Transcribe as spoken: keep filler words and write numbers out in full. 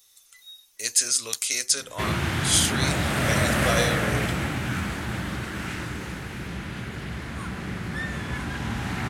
It is located on Sri Empire Road.